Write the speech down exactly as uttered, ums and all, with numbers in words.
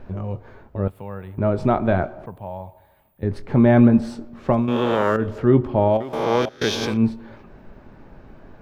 you know, or authority. No, it's not that for Paul. It's commandments from the Lord through Paul for Christians